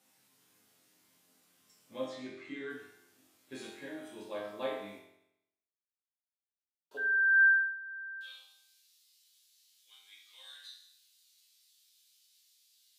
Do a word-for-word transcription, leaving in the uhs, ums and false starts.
Once he appeared, his appearance was like lightning. When the guards